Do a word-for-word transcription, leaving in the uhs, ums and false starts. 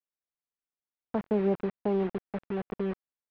посоветуй что нибудь посмотреть